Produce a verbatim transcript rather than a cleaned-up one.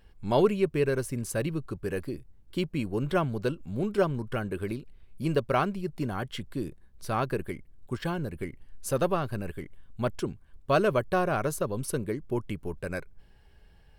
மௌரியப் பேரரசின் சரிவுக்குப் பிறகு, கிபி ஒன்றாம் முதல் மூன்றாம் நூற்றாண்டுகளில் இந்தப் பிராந்தியத்தின் ஆட்சிக்கு சாகர்கள், குஷாணர்கள், சதவாஹனர்கள் மற்றும் பல வட்டார அரச வம்சங்கள் போட்டி போட்டனர்.